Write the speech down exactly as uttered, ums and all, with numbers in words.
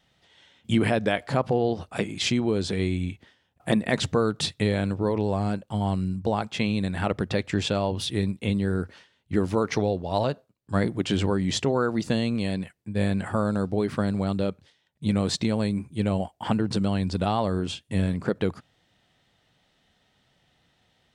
You had that couple. I, she was a an expert and wrote a lot on blockchain and how to protect yourselves in, in your your virtual wallet, right? Which is where you store everything. And then her and her boyfriend wound up, you know, stealing, you know, hundreds of millions of dollars in crypto.